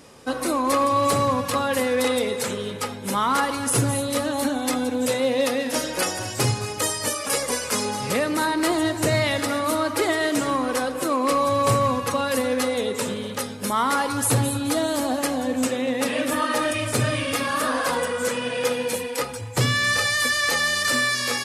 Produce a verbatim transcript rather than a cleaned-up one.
तो पड़वे थी मारी सैयर रे हे मने पेलो तेनो रतो पड़वे थी मारी सैयर रे